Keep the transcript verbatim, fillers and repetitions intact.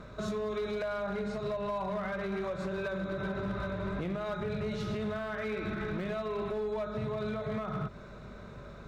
رسول الله صلى الله عليه وسلم لما في الاجتماع من القوة واللحمة.